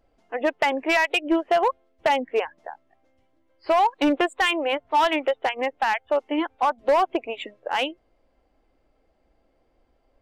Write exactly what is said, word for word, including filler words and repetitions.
और जो pancreatic juice है वो पेनक्रियास से आता है। सो इंटेस्टाइन में, स्मॉल इंटेस्टाइन में फैट्स होते हैं और दो सिक्रीशंस आई